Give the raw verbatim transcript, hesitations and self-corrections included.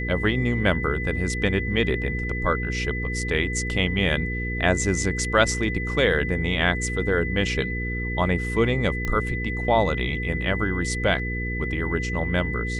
Every new member that has been admitted into the partnership of states came in, as is expressly declared in the acts for their admission, on a footing of perfect equality in every respect with the original members.